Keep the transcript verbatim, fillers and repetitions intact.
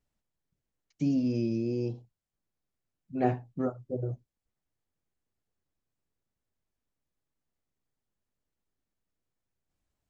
Sí, Smash Bros.